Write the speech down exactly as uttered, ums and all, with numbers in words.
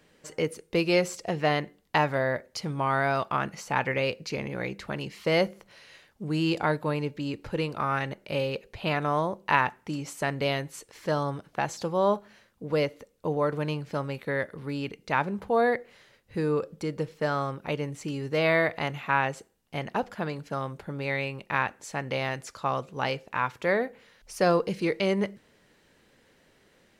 its biggest event ever tomorrow on Saturday, January twenty-fifth. We are going to be putting on a panel at the Sundance Film Festival with award-winning filmmaker Reed Davenport, who did the film I Didn't See You There and has an upcoming film premiering at Sundance called Life After. So if you're in